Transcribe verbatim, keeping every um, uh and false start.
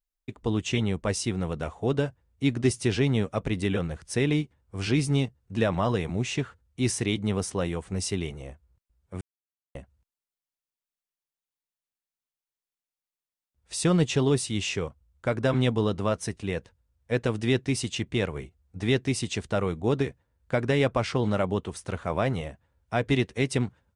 и к получению пассивного дохода, и к достижению определенных целей в жизни для малоимущих и среднего слоев населения. Все началось еще, когда мне было двадцать лет, это в две тысячи первый — две тысячи второй годы, когда я пошел на работу в страхование, а перед этим